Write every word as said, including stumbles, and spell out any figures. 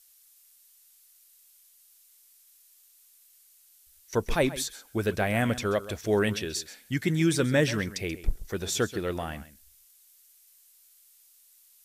For pipes with a diameter up to four inches, you can use a measuring tape for the circular line.